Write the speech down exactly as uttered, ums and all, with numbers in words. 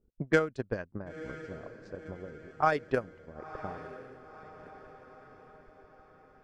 Go to bed, mademoiselle, said Milady. I don't write comedy.